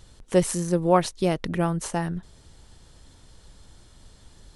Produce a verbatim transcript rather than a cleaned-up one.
"This is the worst yet," groaned Sam.